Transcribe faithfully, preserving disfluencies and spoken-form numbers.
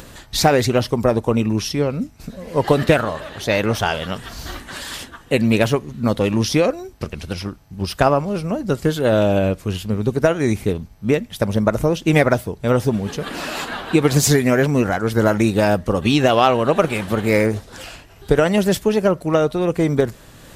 sabe si lo has comprado con ilusión o con terror. O sea, él lo sabe, ¿no? En mi caso notó ilusión, porque nosotros buscábamos, ¿no? Entonces, uh, pues me preguntó qué tal y dije, bien, estamos embarazados, y me abrazó, me abrazó mucho. Y yo pensé, este señor es muy raro, es de la Liga Provida o algo, ¿no? Porque, porque... Pero años después he calculado todo lo que he invertido